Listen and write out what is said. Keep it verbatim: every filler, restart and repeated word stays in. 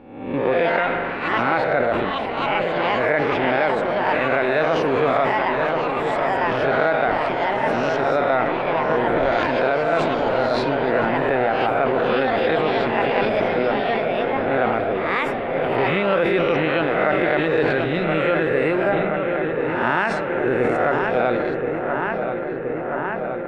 Máscara. Tranquis, me alegro. En realidad es la solución fácil. No se trata, no se trata, la gente la verdad, no se trata simplemente de aplazar los problemas. Es lo que significa no era más de dos mil novecientos millones, prácticamente tres mil millones de euros más desde que está